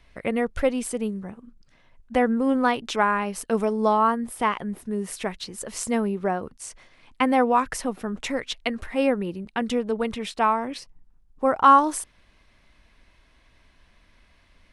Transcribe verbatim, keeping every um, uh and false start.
in her pretty sitting room. Their moonlight drives over lawn, satin smooth stretches of snowy roads, and their walks home from church and prayer meeting under the winter stars were all